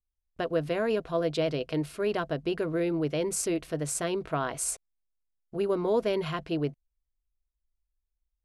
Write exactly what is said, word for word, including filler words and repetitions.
but were very apologetic and freed up a bigger room with en suite for the same price. We were more than happy with